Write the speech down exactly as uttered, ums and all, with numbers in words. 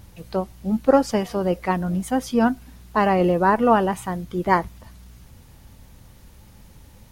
un proceso de canonización para elevarlo a la santidad.